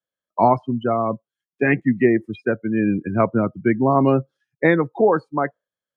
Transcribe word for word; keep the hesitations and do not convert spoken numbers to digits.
Awesome job. Thank you, Gabe, for stepping in and helping out the Big Llama. And, of course, my